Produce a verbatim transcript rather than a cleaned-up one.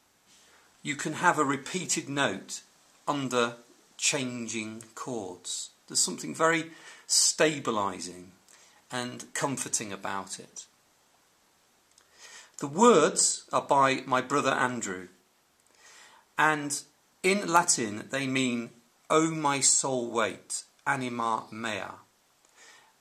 you can have a repeated note under changing chords. There's something very stabilising and comforting about it. The words are by my brother Andrew, and in Latin they mean "O my soul wait, anima mea,"